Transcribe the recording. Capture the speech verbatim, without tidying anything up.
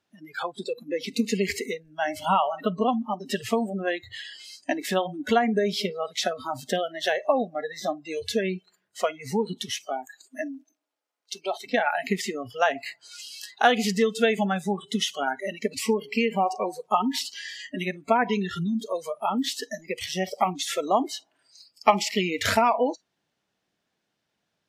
En ik hoop het ook een beetje toe te lichten in mijn verhaal. En ik had Bram aan de telefoon van de week. En ik vertelde hem een klein beetje wat ik zou gaan vertellen. En hij zei, oh, maar dat is dan deel twee van je vorige toespraak. En toen dacht ik, ja, eigenlijk heeft hij wel gelijk. Eigenlijk is het deel twee van mijn vorige toespraak. En ik heb het vorige keer gehad over angst. En ik heb een paar dingen genoemd over angst. En ik heb gezegd, angst verlamt. Angst creëert chaos.